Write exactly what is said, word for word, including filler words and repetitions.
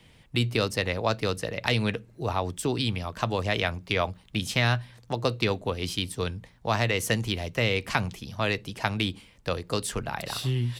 你丢一个，我丢一个，啊，因为我有注疫苗，较无遐严重，而且我搁丢过的时阵，我迄个身体内底的抗体或者抵抗力都会搁出来啦。